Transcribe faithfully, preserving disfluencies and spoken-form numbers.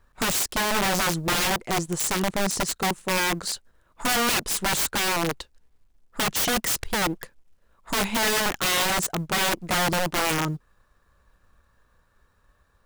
Her skin was as white as the San Francisco fogs. Her lips were scarlet, her cheeks pink, her hair and eyes a bright golden brown.